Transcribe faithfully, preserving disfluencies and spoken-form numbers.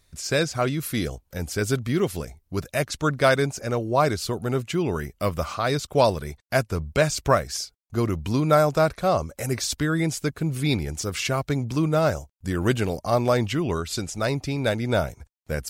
It says how you feel and says it beautifully with expert guidance and a wide assortment of jewelry of the highest quality at the best price. Go to Blue Nile dot com and experience the convenience of shopping Blue Nile, the original online jeweler since nineteen ninety-nine. That's